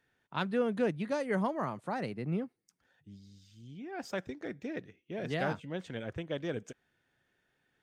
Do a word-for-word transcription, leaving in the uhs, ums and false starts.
I'm doing good. You got your homer on Friday, didn't you? Yes, I think I did. Yes, yeah. Now that you mentioned it, I think I did. It's